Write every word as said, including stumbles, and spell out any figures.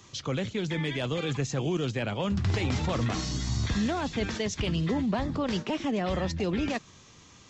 Los colegios de mediadores de seguros de Aragón te informan. No aceptes que ningún banco ni caja de ahorros te obligue a